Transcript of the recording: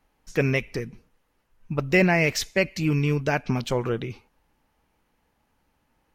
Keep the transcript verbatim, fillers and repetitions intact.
connected. But then I expect you knew that much already.